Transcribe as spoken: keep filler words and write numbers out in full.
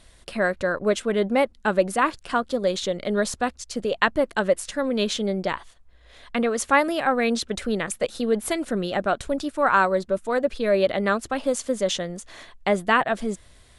character which would admit of exact calculation in respect to the epoch of its termination in death. And it was finally arranged between us that he would send for me about twenty-four hours before the period announced by his physicians as that of his